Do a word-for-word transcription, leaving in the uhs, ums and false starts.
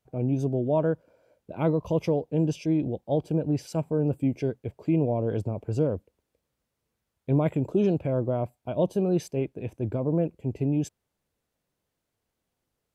unusable water, the agricultural industry will ultimately suffer in the future if clean water is not preserved. In my conclusion paragraph, I ultimately state that if the government continues